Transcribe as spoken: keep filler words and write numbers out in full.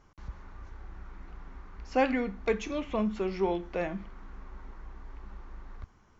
салют почему солнце желтое